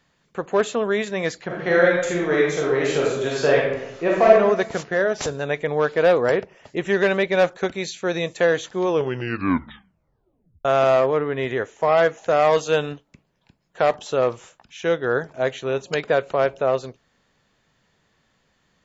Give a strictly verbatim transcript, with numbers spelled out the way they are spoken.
Proportional reasoning is comparing two rates or ratios and just saying, if I know the comparison, then I can work it out, right? If you're going to make enough cookies for the entire school, and we need, uh, what do we need here? five thousand cups of sugar. Actually, let's make that five thousand.